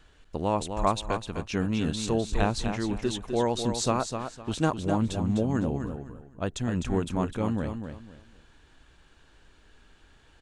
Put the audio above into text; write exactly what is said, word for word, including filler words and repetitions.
The lost prospect of a journey as sole passenger with this quarrelsome sot was not one to mourn over. I turned towards Montgomery.